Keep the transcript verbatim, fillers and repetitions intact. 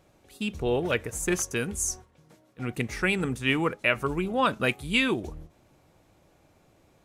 people, like assistants, and we can train them to do whatever we want, like you.